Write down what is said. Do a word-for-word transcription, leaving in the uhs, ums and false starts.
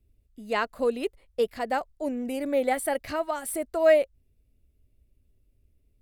या खोलीत एखादा उंदीर मेल्यासारखा वास येतोय.